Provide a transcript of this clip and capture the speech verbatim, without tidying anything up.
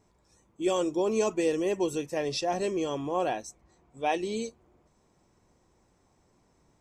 یانگون یا برمه بزرگترین شهر میانمار است ولی